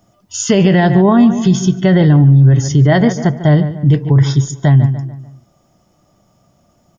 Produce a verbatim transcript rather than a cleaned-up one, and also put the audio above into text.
Se graduó en Física de la Universidad Estatal de Kirguistán.